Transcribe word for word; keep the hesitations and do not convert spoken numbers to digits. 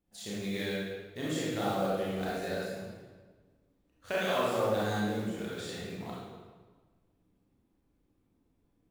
چی میگه؟ نمیشه که اول به این وضعیت کنی. خیلی آزاردهنده میتونه بشه این مال.